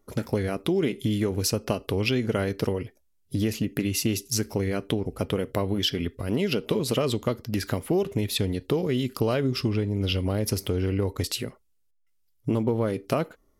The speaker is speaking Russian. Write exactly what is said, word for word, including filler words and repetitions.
На клавиатуре и ее высота тоже играет роль. Если пересесть за клавиатуру, которая повыше или пониже, то сразу как-то дискомфортно и все не то, и клавиша уже не нажимается с той же легкостью. Но бывает так,